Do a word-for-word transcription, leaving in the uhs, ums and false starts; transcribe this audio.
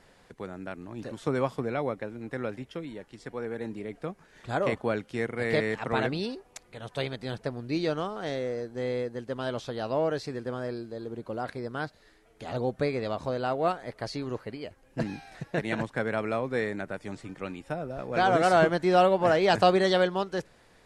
puedan dar, ¿no? Incluso debajo del agua, que antes lo has dicho, y aquí se puede ver en directo, claro, que cualquier eh, que, para mí, que no estoy metido en este mundillo, ¿no? Eh, de, del tema de los selladores y del tema del, del bricolaje y demás, que algo pegue debajo del agua es casi brujería. Mm. Teníamos que haber hablado de natación sincronizada o claro, algo claro, haber metido algo por ahí. Ha estado Mireia Belmonte